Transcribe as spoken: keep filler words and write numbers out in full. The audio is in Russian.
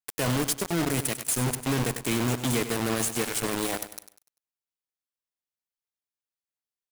к тому, чтобы убрать акцент на доктрину ядерного сдерживания.